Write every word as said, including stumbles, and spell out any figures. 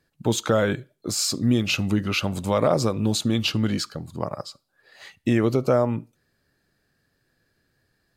пускай с меньшим выигрышем в два раза, но с меньшим риском в два раза. И вот это